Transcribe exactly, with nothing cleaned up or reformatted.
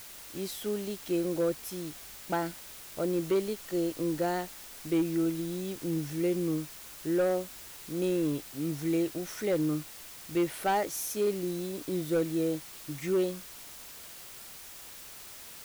isulike ngoti kpa onibelike nga beyoli mvlenu lo ni mvle uflenu befa sieli nzolie jue